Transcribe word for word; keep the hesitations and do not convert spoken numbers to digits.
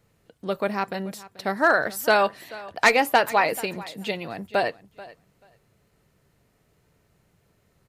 look what happened, what happened to, her. to her. So, so I guess that's I why guess it that's seemed why it genuine, seemed but, genuine, but